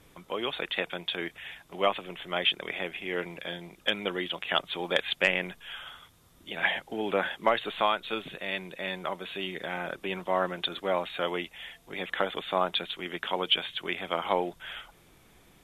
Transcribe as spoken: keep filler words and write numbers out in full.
We also tap into the wealth of information that we have here in, in, in the Regional Council that span, you know, all the most of the sciences and and obviously uh, the environment as well. So we we have coastal scientists, we have ecologists, we have a whole